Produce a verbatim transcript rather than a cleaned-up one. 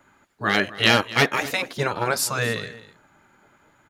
Right. Yeah. I, I think, you know, honestly,